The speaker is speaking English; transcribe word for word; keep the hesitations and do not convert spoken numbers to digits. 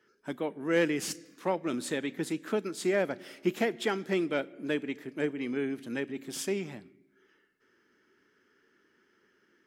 had got really problems here because he couldn't see over. He kept jumping, but nobody could, nobody moved and nobody could see him.